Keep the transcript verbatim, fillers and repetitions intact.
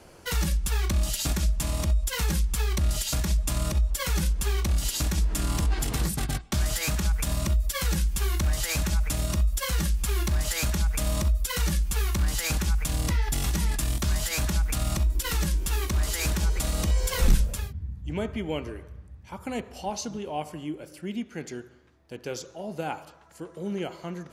You might be wondering, how can I possibly offer you a three D printer that does all that for only one hundred